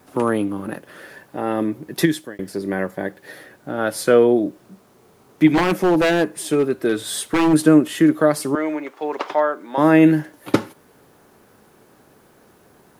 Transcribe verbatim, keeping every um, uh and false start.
spring on it. Um, two springs, as a matter of fact. Uh, so be mindful of that so that the springs don't shoot across the room when you pull it apart. Mine